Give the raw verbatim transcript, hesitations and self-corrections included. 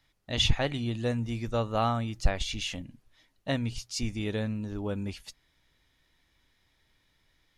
Acḥal yellan d igḍaḍ-a yettɛeccicen, amek ttidiren d wamek fetlen.